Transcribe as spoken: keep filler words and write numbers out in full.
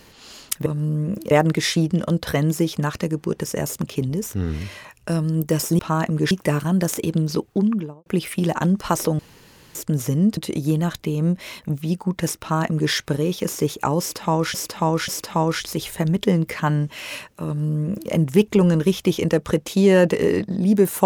werden geschieden und trennen sich nach der Geburt des ersten Kindes. Mhm. Das Paar im Geschick daran, dass eben so unglaublich viele Anpassungen sind, je nachdem, wie gut das Paar im Gespräch ist, sich austauscht, tauscht, tauscht, sich vermitteln kann, ähm, Entwicklungen richtig interpretiert, äh, liebevoll